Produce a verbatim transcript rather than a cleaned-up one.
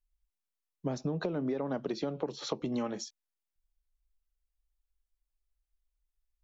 Mas nunca lo enviaron a prisión por sus opiniones.